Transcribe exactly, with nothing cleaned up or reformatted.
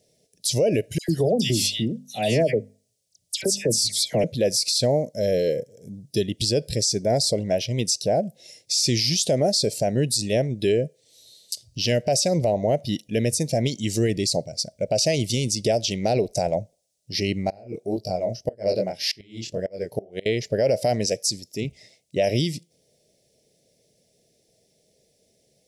tu vois, le plus gros défi en lien avec toute cette discussion-là, puis la discussion euh, de l'épisode précédent sur l'imagerie médicale, c'est justement ce fameux dilemme de j'ai un patient devant moi, puis le médecin de famille, il veut aider son patient. Le patient, il vient, il dit, garde, j'ai mal au talon. J'ai mal au talon, je suis pas capable de marcher, je suis pas capable de courir, je suis pas capable de faire mes activités. Il arrive,